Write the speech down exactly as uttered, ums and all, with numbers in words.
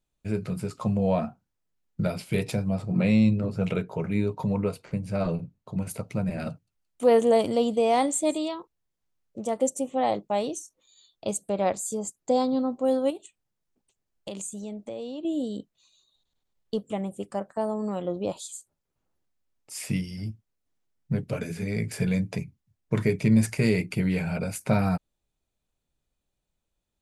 Entonces, ¿cómo va? Las fechas más o menos, el recorrido, ¿cómo lo has pensado? ¿Cómo está planeado? Pues la, la ideal sería, ya que estoy fuera del país, esperar. Si este año no puedo ir, el siguiente ir y, y planificar cada uno de los viajes. Sí, me parece excelente, porque tienes que, que viajar hasta